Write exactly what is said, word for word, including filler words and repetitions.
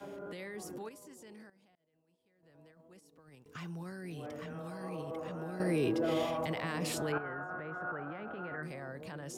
There's voices in her head, and we hear them. They're whispering, I'm worried, I'm worried, I'm worried. And Ashley is basically yanking at her hair, kind of